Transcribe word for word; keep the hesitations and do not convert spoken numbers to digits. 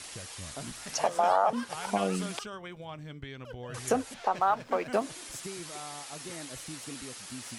تمام I'm not so sure we want him being aboard here. تمام قويتم. Steve, uh, again, uh, Steve's going to be at the D C